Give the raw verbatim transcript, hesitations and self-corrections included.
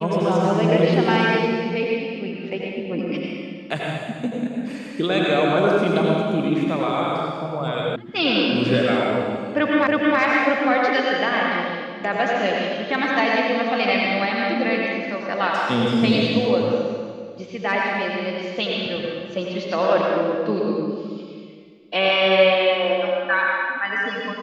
Eu lembro de chamar ele de Fake Fake Que legal, mas assim, dá muito turista lá, como é? Sim. No geral. Pro, pro, pro porte da cidade, dá bastante. Porque é uma cidade, como eu falei, né? Não é muito grande, assim, são, sei lá, seis ruas de cidade mesmo, né? De centro, centro histórico, tudo. É. Mas assim,